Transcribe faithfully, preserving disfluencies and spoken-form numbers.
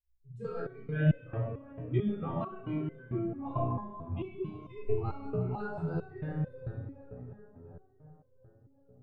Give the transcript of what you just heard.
ఉద్యోగ